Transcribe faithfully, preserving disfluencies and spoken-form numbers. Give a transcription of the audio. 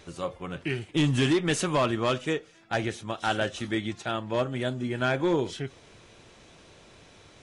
حساب کنه. اینجوری مثل والیبال که اگه شما الچی بگی چند بار میگن دیگه نگو.